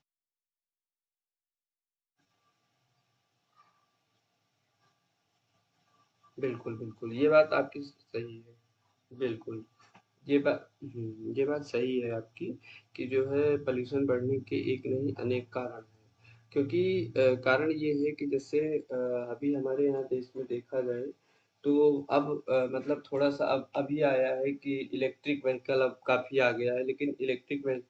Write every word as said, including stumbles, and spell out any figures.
बिल्कुल, बिल्कुल, ये बात आपकी सही है। बिल्कुल, ये बात हुँ, ये बात सही है आपकी कि जो है पॉल्यूशन बढ़ने के एक नहीं अनेक कारण हैं। क्योंकि अ, कारण ये है कि जैसे अ, अभी हमारे यहाँ देश में देखा जाए तो अब अ, मतलब थोड़ा-सा अब अभी आया है कि इलेक्ट्रिक व्हीकल अब काफ़ी आ गया है, लेकिन इलेक्ट्रिक व्ही